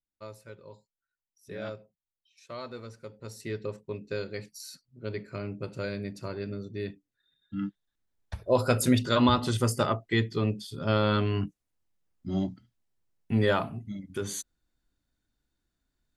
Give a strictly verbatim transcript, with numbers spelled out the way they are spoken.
war es halt auch Ja, sehr schade, was gerade passiert aufgrund der rechtsradikalen Partei in Italien. Also die hm, auch gerade ziemlich dramatisch, was da abgeht. Und ähm, ja. ja, Hm. das